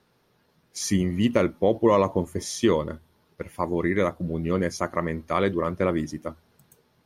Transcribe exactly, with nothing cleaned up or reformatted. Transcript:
Si invita il popolo alla confessione, per favorire la comunione sacramentale durante la visita.